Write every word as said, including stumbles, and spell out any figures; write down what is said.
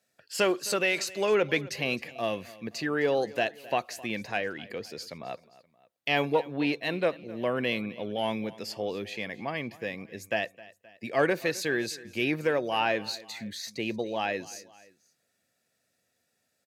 So, so they explode a big tank of material that fucks the entire ecosystem up. And what we end up learning along with this whole oceanic mind thing is that the artificers gave their lives to stabilize